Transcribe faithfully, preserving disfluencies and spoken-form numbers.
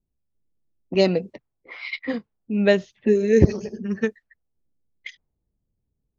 جامد. بس